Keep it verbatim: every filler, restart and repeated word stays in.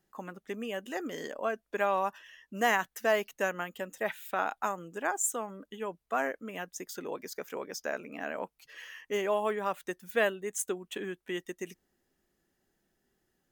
kommit att bli medlem i, och ett bra nätverk där man kan träffa andra som jobbar med sexologiska frågeställningar. Och jag har ju haft ett väldigt stort utbyte till